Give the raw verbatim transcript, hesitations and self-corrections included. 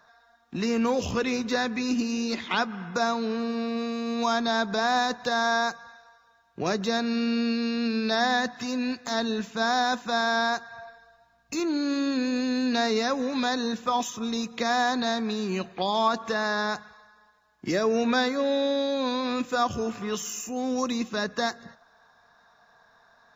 لنخرج به حبا ونباتا وجنات ألفافا إن يوم الفصل كان ميقاتا يوم ينفخ في الصور فتأتي